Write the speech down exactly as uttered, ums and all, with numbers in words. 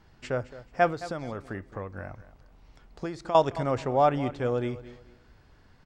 have a similar free program. Please call the Kenosha Water Utility